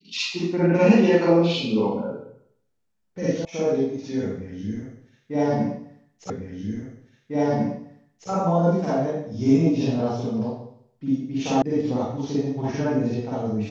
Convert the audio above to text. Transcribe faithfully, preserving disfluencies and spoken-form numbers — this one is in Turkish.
İçtiklerinde hep yakalamış şimdi onları. Peki şöyle bitiriyorum mevzuyu. Yani mevzuyu. Yani sen bana bir tane yeni jenerasyondan bir, bir şarkı de ki bak bu senin hoşuna gidecek tarzı bir şey.